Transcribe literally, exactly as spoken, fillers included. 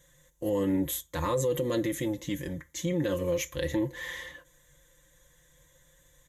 Und da sollte man definitiv im Team darüber sprechen,